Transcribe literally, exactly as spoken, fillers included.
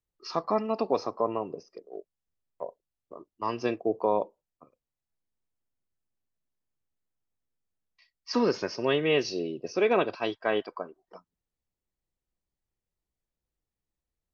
盛んなとこは盛んなんですけど、あな何千校か、そうですね、そのイメージで、それがなんか大会とかに、